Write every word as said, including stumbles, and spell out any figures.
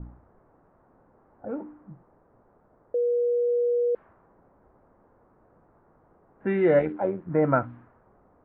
Ayo. Sí, hay, hay demás.